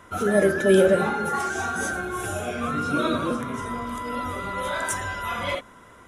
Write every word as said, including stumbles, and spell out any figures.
Biar toyere.